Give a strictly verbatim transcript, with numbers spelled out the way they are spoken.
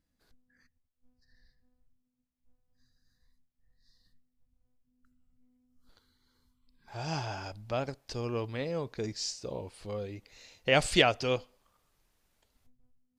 Ah, Bartolomeo Cristofori. È a fiato?